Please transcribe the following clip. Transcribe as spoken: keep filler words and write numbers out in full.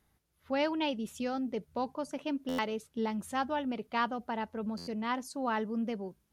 Fue una edición de pocos ejemplares lanzado al mercado para promocionar su álbum debut.